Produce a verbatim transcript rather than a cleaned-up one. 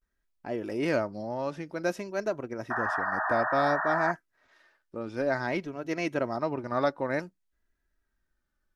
Ah, yo le dije, vamos cincuenta cincuenta porque la situación está para... Pa, pa- entonces, ajá, y tú no tienes a tu hermano, ¿por qué no hablas con él?